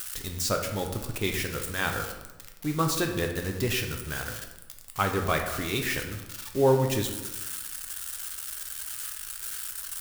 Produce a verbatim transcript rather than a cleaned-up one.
In such multiplication of matter, we must admit an addition of matter, either by creation or which is